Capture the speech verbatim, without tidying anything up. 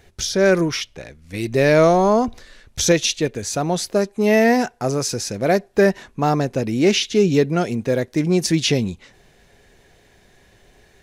přerušte video, přečtěte samostatně a zase se vraťte. Máme tady ještě jedno interaktivní cvičení.